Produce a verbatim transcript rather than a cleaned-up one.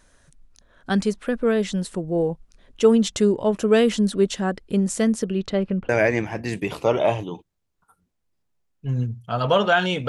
and his preparations for war, joined to alterations which had insensibly taken place. يعني محدش بيختار أهله. مم. انا برضه يعني